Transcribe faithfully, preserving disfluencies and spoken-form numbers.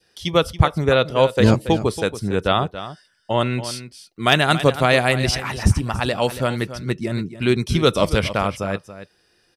Keywords packen wir da drauf, welchen ja, Fokus ja. setzen wir da? Und meine Antwort war ja eigentlich, ah, lass die mal alle aufhören mit, mit ihren blöden Keywords auf der Startseite.